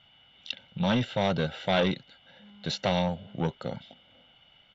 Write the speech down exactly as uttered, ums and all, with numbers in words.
My father fired the star worker.